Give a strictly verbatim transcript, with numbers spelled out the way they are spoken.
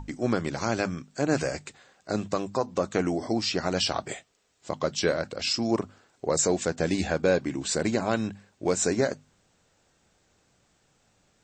لأمم العالم آنذاك أن تنقض كالوحوش على شعبه، فقد جاءت أشور وسوف تليها بابل سريعا وسيأتي